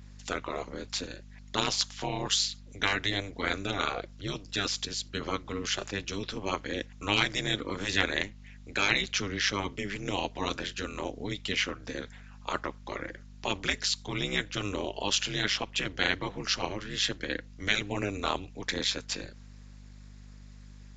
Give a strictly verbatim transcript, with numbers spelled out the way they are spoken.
গ্রেফতার করা হয়েছে। টাস্ক ফোর্স গার্ডিয়ান গোয়েন্দারা ইউথ জাস্টিস বিভাগগুলোর সাথে যৌথভাবে নয় দিনের অভিযানে গাড়ি চুরি সহ বিভিন্ন অপরাধের জন্য ওই কিশোরদের আটক করে। পাবলিক স্কুলিং এর জন্য অস্ট্রেলিয়ার সবচেয়ে ব্যয়বহুল শহর হিসেবে মেলবোর্নের নাম উঠে এসেছে।